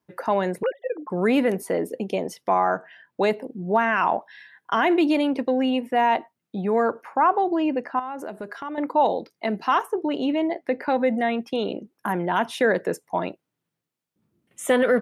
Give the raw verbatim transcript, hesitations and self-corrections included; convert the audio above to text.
Cohen's grievances against Barr with, wow, I'm beginning to believe that you're probably the cause of the common cold and possibly even the COVID nineteen. I'm not sure at this point. Senate